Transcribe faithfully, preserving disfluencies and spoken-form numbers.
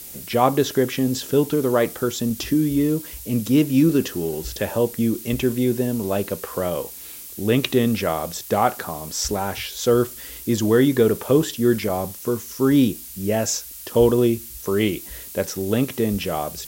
job descriptions, filter the right person to you, and give you the tools to help you interview them like a pro. LinkedInjobs.com slash surf is where you go to post your job for free. Yes, totally free. That's LinkedInjobs.com